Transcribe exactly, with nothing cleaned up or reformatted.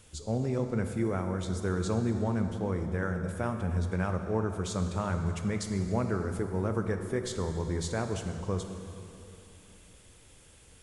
It's only open a few hours as there is only one employee there and the fountain has been out of order for some time, which makes me wonder if it will ever get fixed or will the establishment close.